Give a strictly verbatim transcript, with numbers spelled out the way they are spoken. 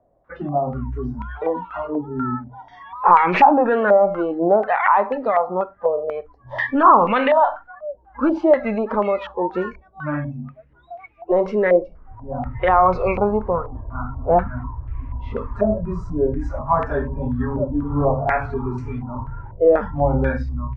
I'm sure we're gonna be not. I think I was not born yet. No, Mandela. Which year did he come out school? nineteen ninety. Yeah. Yeah, I was already born. Uh, yeah. Sure. Tell me this uh, this apartheid thing. You you grew up after this thing, no? Yeah. More or less, you know.